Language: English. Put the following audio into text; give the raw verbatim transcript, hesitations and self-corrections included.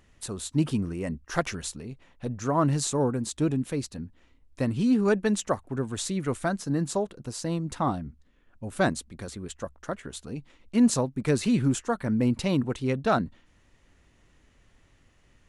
so sneakingly and treacherously, had drawn his sword and stood and faced him, then he who had been struck would have received offence and insult at the same time. Offence because he was struck treacherously, insult because he who struck him maintained what he had done.